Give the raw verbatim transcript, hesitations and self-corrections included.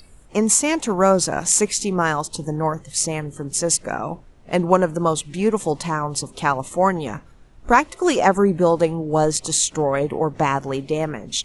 In Santa Rosa, sixty miles to the north of San Francisco, and one of the most beautiful towns of California, practically every building was destroyed or badly damaged.